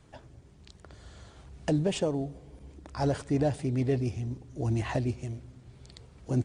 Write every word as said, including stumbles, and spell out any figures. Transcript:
البشر على اختلاف مللهم ونحلهم